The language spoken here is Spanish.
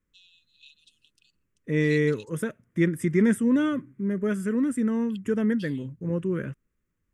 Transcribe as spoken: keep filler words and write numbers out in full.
Eh, o sea, tien- si tienes una, me puedes hacer una, si no, yo también tengo, como tú veas.